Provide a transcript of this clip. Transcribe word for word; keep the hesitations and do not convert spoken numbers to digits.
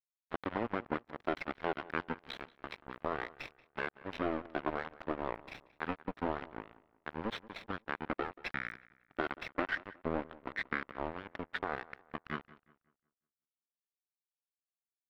The moment when Professor Kelly Gunderson finished remarks, Mademoiselle Lorraine Florence entered the drawing room and listlessly handed about tea, that expression of boredom which gave the Oriental child the gift.